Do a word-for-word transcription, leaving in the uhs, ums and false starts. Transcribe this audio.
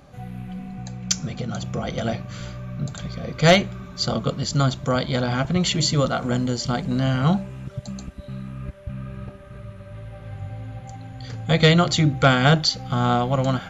Make it a nice bright yellow. And click OK. So I've got this nice bright yellow happening. Should we see what that renders like now? Okay, not too bad. Uh, what I want to